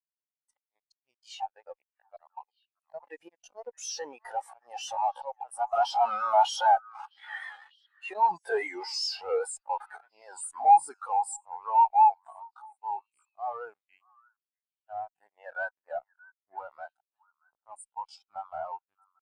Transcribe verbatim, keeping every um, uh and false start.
dziesiątego piątego roku. Dobry wieczór, przy mikrofonie Szomotowa zapraszam nasze piąte już spotkanie z muzyką soulową, rockową i R and B na antenie radia U M F. Rozpoczynamy audycję